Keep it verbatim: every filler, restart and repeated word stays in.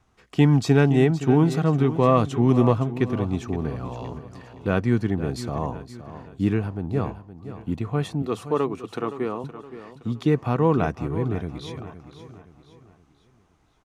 김진아님, 좋은 사람들과 좋은 음악 함께 들으니 좋으네요. 라디오 들으면서 일을 하면요, 일이 훨씬 더 수월하고 좋더라고요. 이게 바로 라디오의 매력이죠.